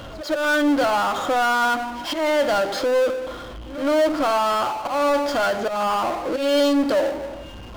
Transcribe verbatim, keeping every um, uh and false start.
Turn her head to look out the window.